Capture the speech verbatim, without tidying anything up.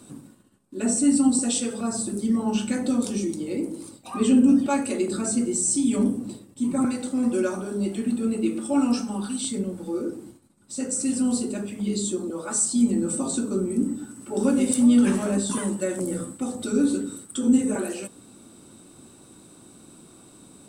La saison s'achèvera ce dimanche quatorze juillet, mais je ne doute pas qu'elle ait tracé des sillons qui permettront de, leur donner, de lui donner des prolongements riches et nombreux. Cette saison s'est appuyée sur nos racines et nos forces communes pour redéfinir une relation d'avenir porteuse tournée vers la jeunesse.